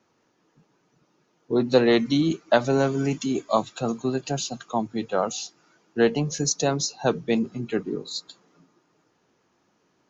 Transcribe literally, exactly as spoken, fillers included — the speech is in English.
With the ready availability of calculators and computers, rating systems have been introduced.